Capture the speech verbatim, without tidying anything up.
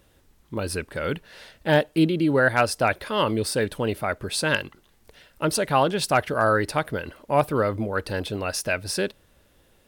my zip code, at A D D warehouse dot com, you'll save twenty-five percent. I'm psychologist Doctor Ari Tuckman, author of More Attention, Less Deficit.